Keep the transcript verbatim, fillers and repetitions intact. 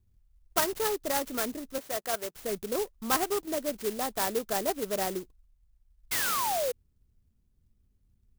పంచాయత్ రాజ్ మంత్రిత్వ శాఖ వెబ్సైటులో మహబూబ్ నగర్ జిల్లా తాలూకాల వివరాలు.